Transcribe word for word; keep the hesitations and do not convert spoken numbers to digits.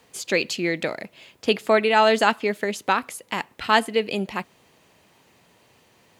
straight to your door. Take forty dollars off your first box at positive impact.